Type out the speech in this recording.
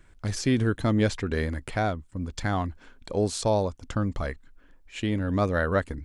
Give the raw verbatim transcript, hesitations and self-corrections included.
I seed her come yesterday in a cab from the town to Old Saul at the turnpike. She and her mother, I reckon.